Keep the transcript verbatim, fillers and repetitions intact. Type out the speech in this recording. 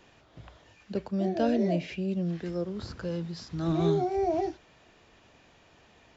документальный фильм белорусская весна